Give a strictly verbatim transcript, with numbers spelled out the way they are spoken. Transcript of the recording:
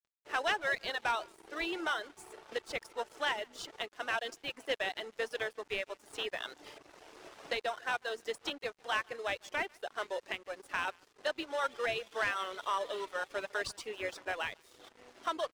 However, in about three months, the chicks will fledge and come out into the exhibit, and visitors will be able to see them. They don't have those distinctive black and white stripes that Humboldt penguins have. They'll be more gray-brown all over for the first two years of their life. Humboldt